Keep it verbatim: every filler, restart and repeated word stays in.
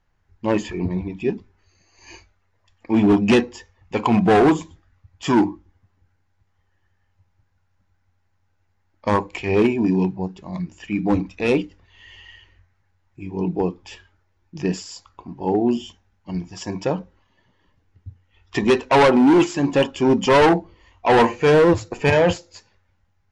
nicely magnitude, we will get the composed two. Okay, we will put on three point eight. We will put this compose on the center to get our new center to draw our first first